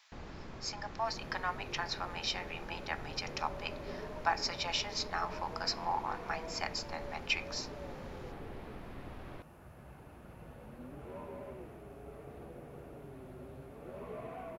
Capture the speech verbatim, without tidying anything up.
Singapore's economic transformation remained a major topic, but suggestions now focus more on mindsets than metrics.